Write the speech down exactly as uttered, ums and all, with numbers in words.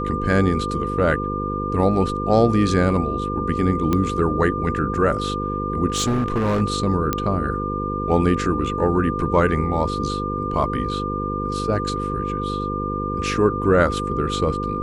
companions to the fact that almost all these animals were beginning to lose their white winter dress and would soon put on summer attire, while nature was already providing mosses and poppies and saxifrages and short grass for their sustenance.